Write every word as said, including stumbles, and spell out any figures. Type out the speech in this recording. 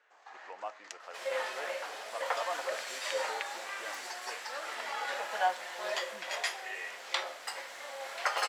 דיפלומטי וכיוצא בזה. במצב הנוכחי שבו טורקיה נמצאת.